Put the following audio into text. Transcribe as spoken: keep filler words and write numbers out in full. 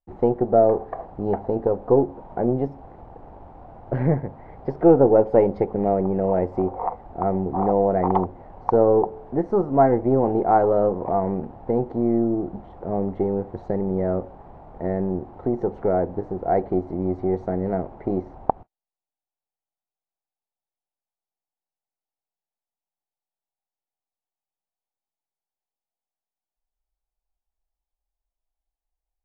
think about, you think of, go, I mean, just, just go to the website and check them out, and you know what I see, um, you know what I mean. So, this was my review on the iLove. Um, thank you, um, Jamie, for sending me out, and please subscribe. This is I K C Views here, signing out. Peace.